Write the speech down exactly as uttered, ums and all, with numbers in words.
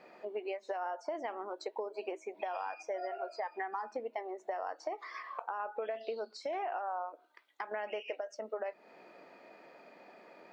Ingredients দেওয়া আছে, যেমন হচ্ছে কোজিক অ্যাসিড দেওয়া আছে, দেন হচ্ছে আপনার মাল্টিভিটামিনস দেওয়া আছে। প্রোডাক্টটি হচ্ছে আপনারা দেখতে পাচ্ছেন প্রোডাক্ট